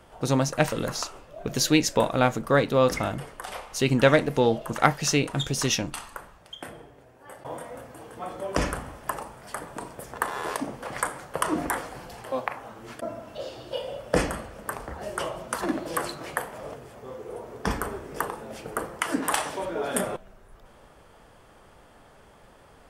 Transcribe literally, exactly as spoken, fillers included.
was almost effortless, with the sweet spot allowing for great dwell time, so you can direct the ball with accuracy and precision.